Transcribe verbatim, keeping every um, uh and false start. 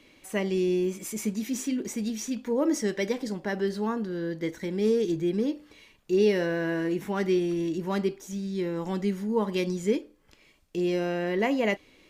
Ça les c'est c'est difficile c'est difficile pour eux, mais ça veut pas dire qu'ils ont pas besoin de d'être aimés et d'aimer et heu, ils vont à des ils vont à des petits, heu, rendez-vous organisés et heu, là, il y a la